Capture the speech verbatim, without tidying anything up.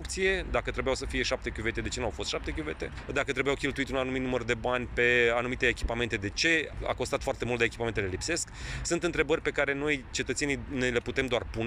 Dacă trebuiau să fie șapte chiuvete, de ce nu au fost șapte chiuvete? Dacă trebuiau cheltuit un anumit număr de bani pe anumite echipamente, de ce a costat foarte mult, de echipamentele lipsesc? Sunt întrebări pe care noi, cetățenii, ne le putem doar pune.